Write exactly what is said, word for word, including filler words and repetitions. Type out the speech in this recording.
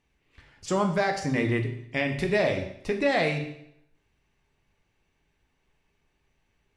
So I'm vaccinated, and today, today,